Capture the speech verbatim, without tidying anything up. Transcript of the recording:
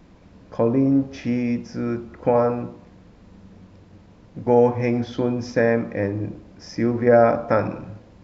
Colin Qi Zhe Quan Goh Heng Soon Sam and Sylvia Tan